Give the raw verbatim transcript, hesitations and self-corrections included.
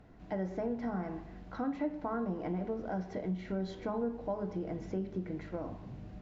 At the same time, contract farming enables us to ensure stronger quality and safety control.